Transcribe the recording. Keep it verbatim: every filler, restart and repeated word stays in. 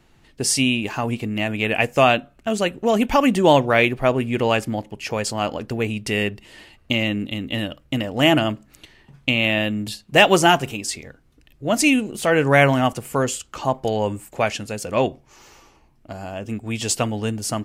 to see how he can navigate it. I thought, I was like, well, he'd probably do all right. He'd probably utilize multiple choice a lot, like the way he did in in in, in Atlanta. And that was not the case here. Once he started rattling off the first couple of questions, I said, oh, uh, I think we just stumbled into something